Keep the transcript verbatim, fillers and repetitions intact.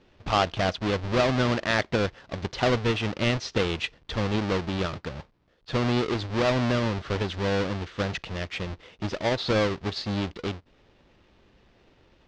podcast, we have well-known actor of the television and stage, Tony LoBianco. Tony is well known for his role in The French Connection. He's also received a